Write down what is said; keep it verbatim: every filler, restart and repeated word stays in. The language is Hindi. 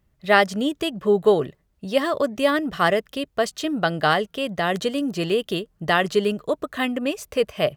राजनीतिक भूगोलः यह उद्यान भारत के पश्चिम बंगाल के दार्जिलिंग जिले के दार्जिलिंग उपखंड में स्थित है।